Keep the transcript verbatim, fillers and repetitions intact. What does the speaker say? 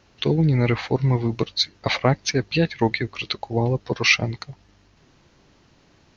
Налаштовані на реформи виборці, а фракція п'ять років критикувала Порошенка.